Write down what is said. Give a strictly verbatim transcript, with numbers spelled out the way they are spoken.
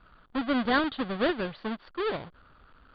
We've been down to the river since school.